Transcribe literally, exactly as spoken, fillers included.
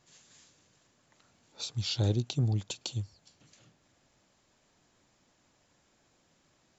смешарики мультики